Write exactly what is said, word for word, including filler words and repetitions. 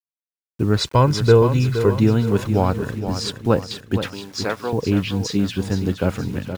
The responsibility for dealing with water is split between several agencies within the government.